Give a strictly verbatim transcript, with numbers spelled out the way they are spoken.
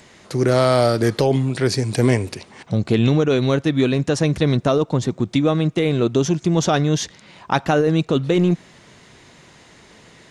de Tom recientemente. Aunque el número de muertes violentas ha incrementado consecutivamente en los dos últimos años, académicos ven